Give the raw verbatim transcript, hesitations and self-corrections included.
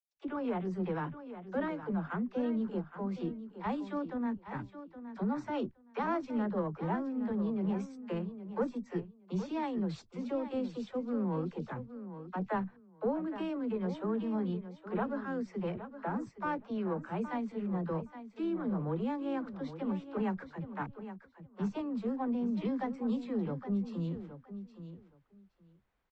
ロイヤルズでは、ストライクの判定に激高し、退場となった。その際、ジャージなどをグラウンドに脱ぎ捨て、後日、に試合の出場停止処分を受けた。また、ホームゲームでの勝利後に、クラブハウスでダンスパーティーを開催するなど、チームの盛り上げ役としても一役買った。にせんじゅうごねんじゅうがつにじゅうろくにちに、